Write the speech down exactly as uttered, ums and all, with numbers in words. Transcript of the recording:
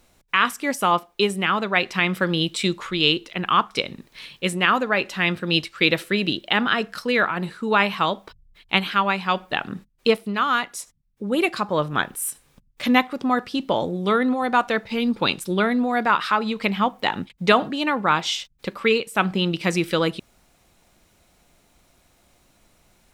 Ask yourself, is now the right time for me to create an opt-in? Is now the right time for me to create a freebie? Am I clear on who I help and how I help them? If not, wait a couple of months. Connect with more people, learn more about their pain points, learn more about how you can help them. Don't be in a rush to create something because you feel like you